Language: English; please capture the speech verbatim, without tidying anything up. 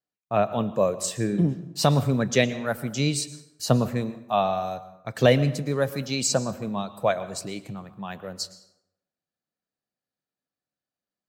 uh, on boats, who mm. some of whom are genuine refugees, some of whom are, are claiming to be refugees, some of whom are quite obviously economic migrants.